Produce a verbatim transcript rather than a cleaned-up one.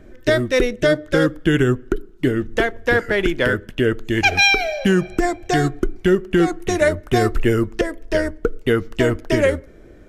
Derp diddy derp derp derp derp derp derpity derp derp derp derp derp derp derp derp derp derp derp derp derp derp derp derp.